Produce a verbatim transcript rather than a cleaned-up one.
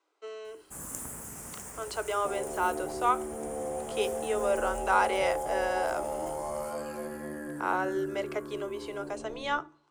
Non ci abbiamo pensato. So che io vorrò andare ehm, al mercatino vicino a casa mia